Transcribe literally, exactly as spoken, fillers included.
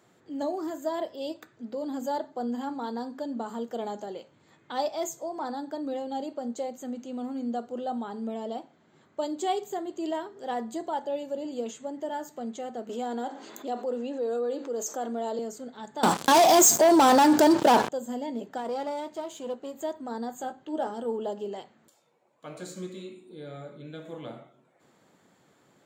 नऊ हजार एक दोन हजार पंधरा मानांकन बहाल करण्यात आले. आय एस ओ मानांकन मिळवणारी पंचायत समिती म्हणून इंदापूरला मान मिळालाय. पंचायत समितीला राज्य पातळीवरील यशवंतराज पंचायत अभियानात यापूर्वी वेळोवेळी पुरस्कार मिळाले असून आता आय एस ओ मानांकन प्राप्त झाल्याने कार्यालयाच्या शिरपेचात मानाचा तुरा रोवला गेलाय. पंचायत समिती इंदापूरला